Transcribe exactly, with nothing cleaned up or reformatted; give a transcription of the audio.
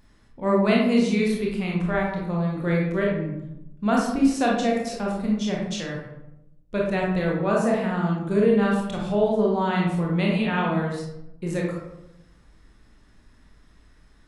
or when his use became practical in Great Britain, must be subjects of conjecture, but that there was a hound good enough to hold the line for many hours is a